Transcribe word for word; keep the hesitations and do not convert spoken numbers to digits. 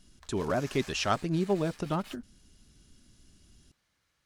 To eradicate the shopping evil, asked the doctor.